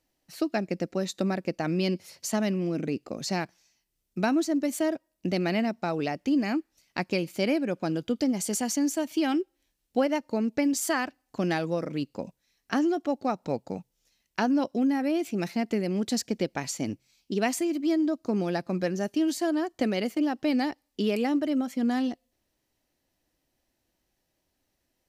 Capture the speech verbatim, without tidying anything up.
azúcar que te puedes tomar que también saben muy rico. O sea, vamos a empezar de manera paulatina a que el cerebro, cuando tú tengas esa sensación, pueda compensar con algo rico. Hazlo poco a poco. Hazlo una vez, imagínate de muchas que te pasen. Y vas a ir viendo cómo la compensación sana te merece la pena y el hambre emocional